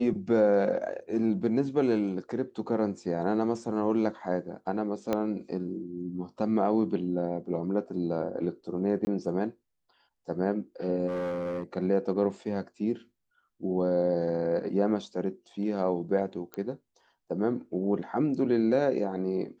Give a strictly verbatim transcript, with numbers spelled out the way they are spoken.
طيب آه، ال- بالنسبة للكريبتو كرنسي، يعني أنا مثلا أقول لك حاجة. أنا مثلا المهتم أوي بال- بالعملات ال- الإلكترونية دي من زمان. تمام. آه، كان ليا تجارب فيها كتير، وياما اشتريت فيها وبعت وكده. تمام، والحمد لله يعني.